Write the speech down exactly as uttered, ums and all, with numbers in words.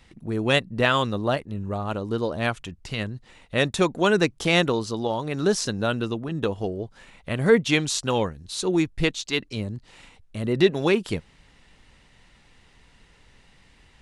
We went down the lightning rod a little after ten and took one of the candles along and listened under the window hole and heard Jim snoring, so we pitched it in, and it didn't wake him.